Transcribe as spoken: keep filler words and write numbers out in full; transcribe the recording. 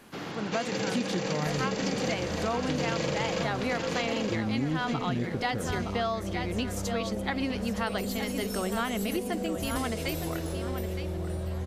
When the budget comes, it's happening today, it's going down today. Yeah, we are planning your income, all your debts, your bills, your unique situations, everything that you have, like Shannon said, going on, and maybe some things you even want to save for.